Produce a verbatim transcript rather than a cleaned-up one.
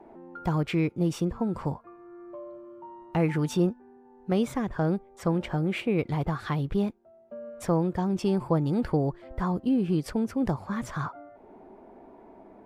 导致内心痛苦。而如今，梅萨腾从城市来到海边，从钢筋混凝土到郁郁葱葱的花草。